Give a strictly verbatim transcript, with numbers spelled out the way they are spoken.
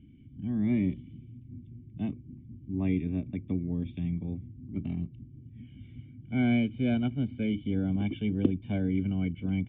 Alright. That light is at, like, the worst angle for that. Alright, so yeah, nothing to say here. I'm actually really tired, even though I drank